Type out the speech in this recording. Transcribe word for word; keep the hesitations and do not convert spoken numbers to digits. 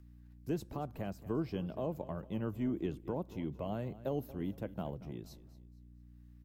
This podcast version of our interview is brought to you by L three Technologies.